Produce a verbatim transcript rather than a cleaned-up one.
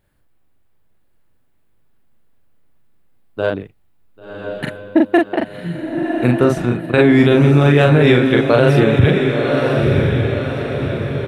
Dale. Entonces, revivir el mismo día mediocre para siempre.